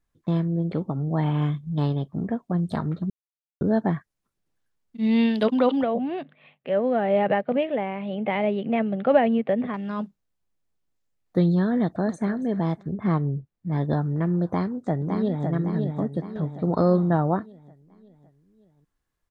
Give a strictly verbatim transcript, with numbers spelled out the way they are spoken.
Nam Dân Chủ Cộng Hòa, ngày này cũng rất quan trọng trong bữa á bà. Ừ, đúng đúng đúng. Kiểu rồi à, bà có biết là hiện tại là Việt Nam mình có bao nhiêu tỉnh thành không? Tôi nhớ là có sáu mươi ba tỉnh thành, là gồm năm mươi tám tỉnh với lại năm thành phố trực thuộc trung ương đồ á.